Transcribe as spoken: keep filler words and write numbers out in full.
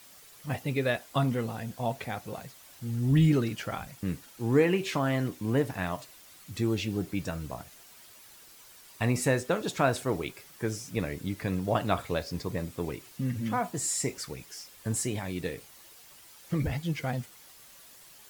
I think of that underline, all capitalized. Really try. Hmm. Really try and live out, do as you would be done by. And he says, don't just try this for a week, because, you know, you can white knuckle it until the end of the week. Mm-hmm. Try it for six weeks and see how you do. Imagine trying